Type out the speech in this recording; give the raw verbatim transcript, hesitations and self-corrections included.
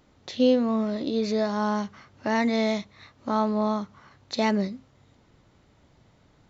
题目一直啊不让的毛毛家们